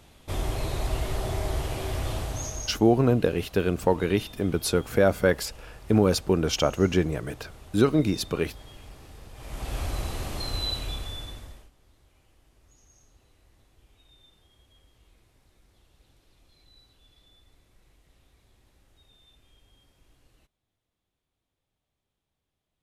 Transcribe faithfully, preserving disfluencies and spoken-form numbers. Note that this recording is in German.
Geschworenen der Richterin vor Gericht im Bezirk Fairfax im U S-Bundesstaat Virginia mit. Sören Gies berichtet.